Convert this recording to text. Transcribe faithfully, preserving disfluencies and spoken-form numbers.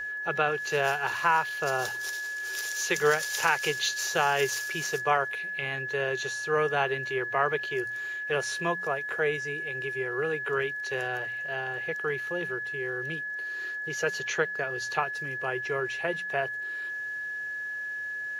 about uh, a half uh, cigarette packaged size piece of bark and uh, just throw that into your barbecue. It'll smoke like crazy and give you a really great uh, uh, hickory flavor to your meat. At least that's a trick that was taught to me by George Hedgepeth.